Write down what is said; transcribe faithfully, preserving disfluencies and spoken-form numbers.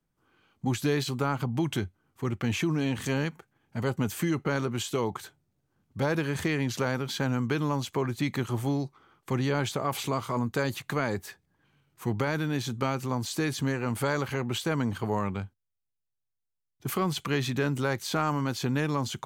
moest deze dagen boeten voor de pensioeningreep en werd met vuurpijlen bestookt. Beide regeringsleiders zijn hun binnenlandspolitieke gevoel voor de juiste afslag al een tijdje kwijt. Voor beiden is het buitenland steeds meer een veiliger bestemming geworden. De Franse president lijkt samen met zijn Nederlandse